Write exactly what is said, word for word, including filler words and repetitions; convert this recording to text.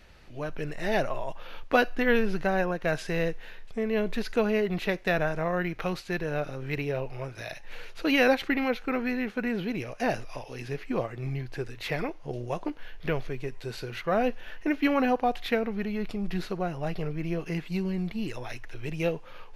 weapon at all. But there is a guy, like I said, and you know, just go ahead and check that out. I already posted a, a video on that. So yeah, that's pretty much going to be it for this video. As always, if you are new to the channel, welcome. Don't forget to subscribe, and if you want to help out the channel video, you can do so by liking the video if you indeed like the video.